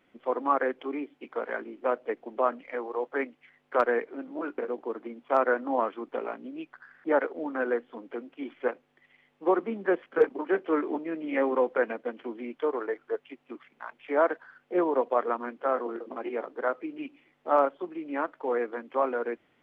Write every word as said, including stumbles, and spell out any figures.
informare turistică realizate cu bani europeni, care în multe locuri din țară nu ajută la nimic, iar unele sunt închise. Vorbind despre bugetul Uniunii Europene pentru viitorul exercițiu financiar, europarlamentarul Maria Grapini a subliniat că o eventuală